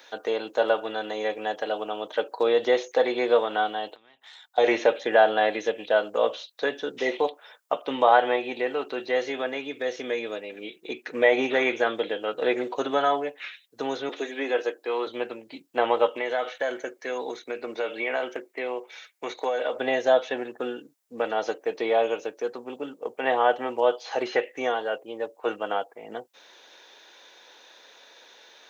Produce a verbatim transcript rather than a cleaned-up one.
तेल तला भुना नहीं रखना है, तला भुना मत रखो, या जिस तरीके का बनाना है तुम्हें, हरी सब्जी डालना है हरी सब्जी डाल दो। अब तो, तो देखो, अब तुम बाहर मैगी ले लो तो जैसी बनेगी वैसी मैगी बनेगी। एक मैगी का ही एग्जांपल ले लो, तो लेकिन खुद बनाओगे तो तुम उसमें कुछ भी कर सकते हो। उसमें तुम नमक अपने हिसाब से डाल सकते हो, उसमें तुम सब्जियां डाल सकते हो, उसको अपने हिसाब से बिल्कुल बना सकते हो, तैयार कर सकते हो। तो बिल्कुल अपने हाथ में बहुत सारी शक्तियां आ जाती हैं जब खुद बनाते हैं ना।